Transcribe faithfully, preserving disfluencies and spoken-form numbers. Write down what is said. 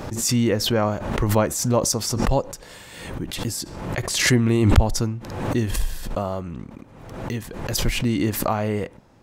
C as well provides lots of support, which is extremely important if um if especially if I